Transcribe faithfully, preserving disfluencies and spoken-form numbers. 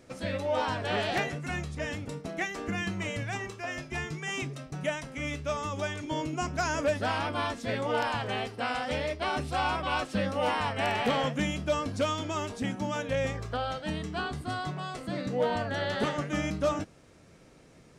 Que creen, que creen mil, entre diez mil, que aquí todo el mundo cabe. Somos iguales, toditos somos iguales. Toditos somos iguales. Toditos somos iguales. Toditos